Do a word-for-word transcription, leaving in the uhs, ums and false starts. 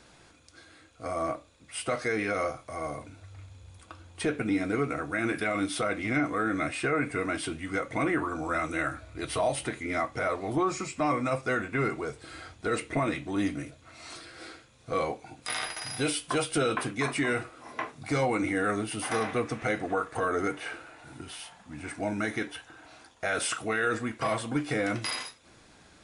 uh, stuck a uh, uh, tip in the end of it, and I ran it down inside the antler, and I showed it to him. I said, you've got plenty of room around there. It's all sticking out pad. Well, there's just not enough there to do it with. There's plenty, believe me. So, just, just to, to get you going here, this is the, the, the paperwork part of it. Just, we just want to make it as square as we possibly can.